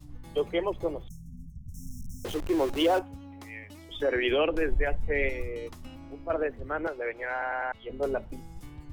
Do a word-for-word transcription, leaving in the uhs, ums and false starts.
lo que hemos conocido en los últimos días, eh, su servidor desde hace un par de semanas le venía yendo en la pista